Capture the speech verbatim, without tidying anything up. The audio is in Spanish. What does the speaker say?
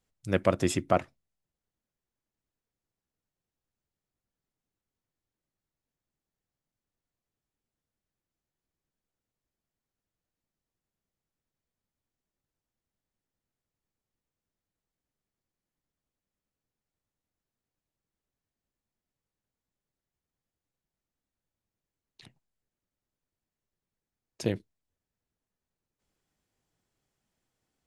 de participar. Sí.